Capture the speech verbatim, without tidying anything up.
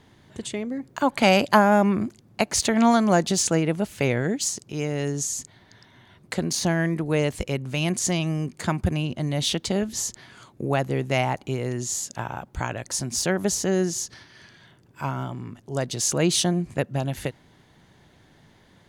the chamber? Okay. Um, External and Legislative Affairs is concerned with advancing company initiatives, whether that is uh, products and services, um, legislation that benefit